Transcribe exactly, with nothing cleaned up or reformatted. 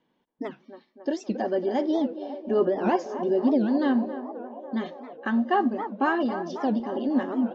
Nah, terus kita bagi lagi, dua belas dibagi dengan enam. Nah, angka berapa yang jika dikali enam